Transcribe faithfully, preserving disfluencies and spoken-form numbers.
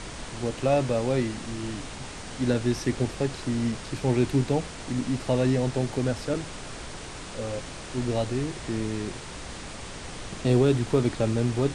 boîte là, bah ouais, il, il avait ses contrats qui, qui changeaient tout le temps. Il, il travaillait en tant que commercial, euh, au gradé, et, et ouais, du coup avec la même boîte,